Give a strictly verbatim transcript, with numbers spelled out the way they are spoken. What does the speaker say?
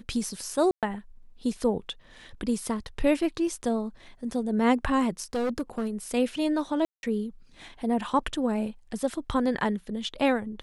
A piece of silver, he thought, but he sat perfectly still until the magpie had stowed the coin safely in the hollow tree and had hopped away as if upon an unfinished errand.